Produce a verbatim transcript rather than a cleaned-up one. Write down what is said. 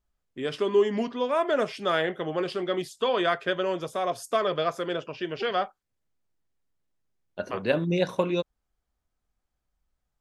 יש לנו עימות לא רע בין השניים, כמובן יש להם גם היסטוריה, קווין אורנס עשה עליו סטאנר ברסלמניה שלושים ושבע. אתה יודע מי יכול להיות?